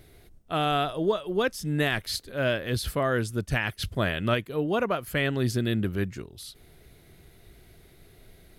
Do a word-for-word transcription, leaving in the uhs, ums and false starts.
Uh, what what's next uh, as far as the tax plan? Like, uh, what about families and individuals?